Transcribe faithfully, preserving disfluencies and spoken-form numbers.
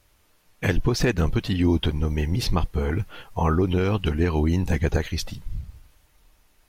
Elle possède un petit yacht nommé Miss Marple en l'honneur de l'héroïne d'Agatha Christie.